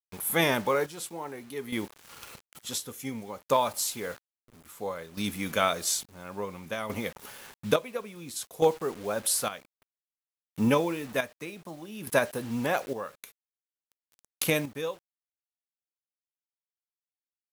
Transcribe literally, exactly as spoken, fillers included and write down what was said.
fan, but I just wanted to give you just a few more thoughts here before I leave you guys. And I wrote them down here. W W E's corporate website noted that they believe that the network can build